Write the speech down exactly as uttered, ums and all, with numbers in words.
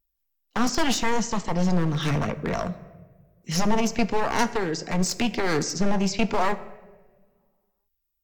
Also to share the stuff that isn't on the highlight reel. Some of these people are authors and speakers. Some of these people are